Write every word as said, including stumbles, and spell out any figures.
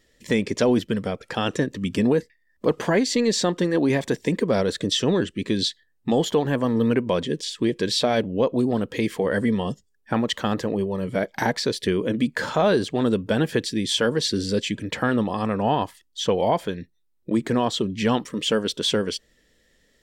I think it's always been about the content to begin with. But pricing is something that we have to think about as consumers because most don't have unlimited budgets. We have to decide what we want to pay for every month, how much content we want to have access to. And because one of the benefits of these services is that you can turn them on and off so often, we can also jump from service to service.